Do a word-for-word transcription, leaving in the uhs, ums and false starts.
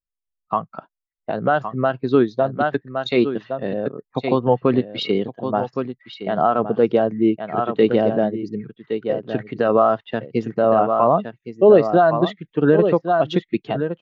kanka. Yani Mersin merkezi o yüzden bir tık şeydir, e, çok kozmopolit bir şehir. Çok kozmopolit bir şehir. Yani arabada geldi, yani Kürt'e geldi, hani bizim Kürt'e geldi, Türk'ü de var, Çerkezi de var falan. Dolayısıyla yani dış kültürlere çok açık bir kent.